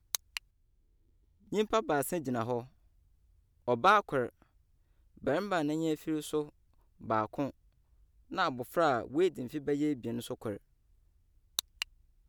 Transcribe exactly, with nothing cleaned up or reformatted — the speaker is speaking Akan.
Nnipa baasa gyina hɔ. Ɔbaa kor, barima a n'enyi afir nso baako, na abofra a woedi mfe bɛyɛ ebien nso kor.